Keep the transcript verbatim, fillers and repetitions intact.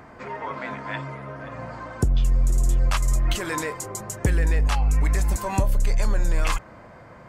For a minute, man. Killing it, feeling it. We destined for motherfucking Eminem.